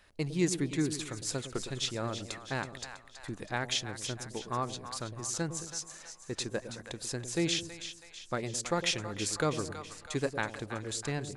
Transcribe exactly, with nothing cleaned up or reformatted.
and he is reduced from such potentiality to act, through the action of sensible objects on his senses, yet to the act of sensation, by instruction or discovery, to the act of understanding.